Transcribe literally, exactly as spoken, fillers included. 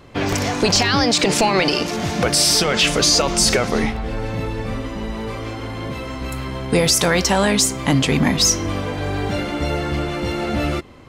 We challenge conformity, but search for self-discovery. We are storytellers and dreamers.